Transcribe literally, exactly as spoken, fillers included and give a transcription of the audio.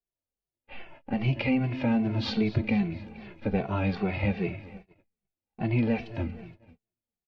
And he came and found them asleep again, for their eyes were heavy. And he left them,